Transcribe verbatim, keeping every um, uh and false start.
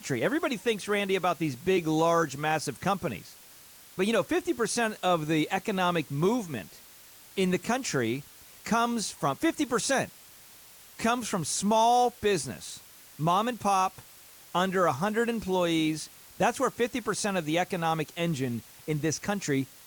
Everybody thinks, Randy, about these big, large, massive companies. But, you know, fifty percent of the economic movement in the country comes from, fifty percent comes from small business, mom and pop, under one hundred employees. That's where fifty percent of the economic engine in this country